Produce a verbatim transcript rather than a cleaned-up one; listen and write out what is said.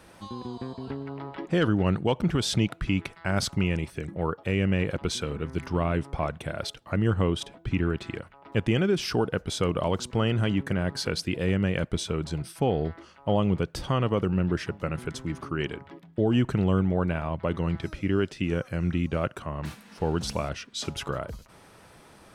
Hey everyone, welcome to a sneak peek Ask Me Anything, or A M A episode of the Drive podcast. I'm your host, Peter Attia. At the end of this short episode, I'll explain how you can access the A M A episodes in full, along with a ton of other membership benefits we've created. Or you can learn more now by going to peterattiamd.com forward slash subscribe.